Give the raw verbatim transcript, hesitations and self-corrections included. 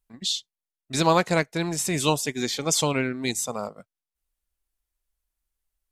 Bizim ana karakterimiz ise yüz on sekiz yaşında son ölümlü insan abi.